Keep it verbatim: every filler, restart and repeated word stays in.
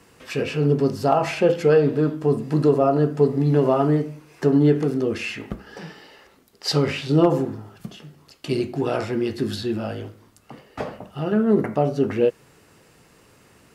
przeszedł, no bo zawsze człowiek był podbudowany, podminowany tą niepewnością. Coś znowu, kiedy kucharze mnie tu wzywają. Ale no, bardzo grzeczny.